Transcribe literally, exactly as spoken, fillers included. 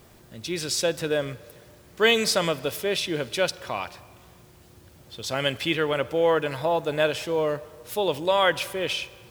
And Jesus said to them, "Bring some of the fish you have just caught." So Simon Peter went aboard and hauled the net ashore, full of large fish,